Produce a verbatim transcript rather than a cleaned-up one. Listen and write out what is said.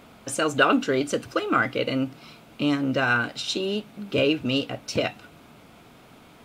sells dog treats at the flea market, and and uh, she gave me a tip.